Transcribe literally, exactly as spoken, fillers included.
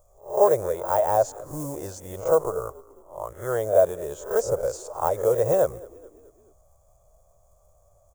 Accordingly, I ask who is the interpreter. On hearing that it is Chrysippus, I go to him.